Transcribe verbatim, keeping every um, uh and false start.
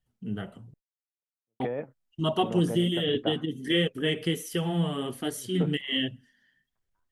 D'accord. Ok. Tu m'as pas Donc, posé Anita, c'est des, ça. des vraies, vraies questions euh, faciles, mais